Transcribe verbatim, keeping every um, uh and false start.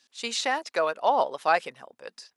She shan't go at all if I can help it.